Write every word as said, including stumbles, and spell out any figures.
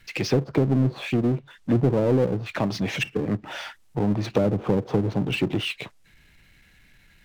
Die Gesetzgebung ist viel liberaler, also ich kann das nicht verstehen, warum diese beiden Fahrzeuge so unterschiedlich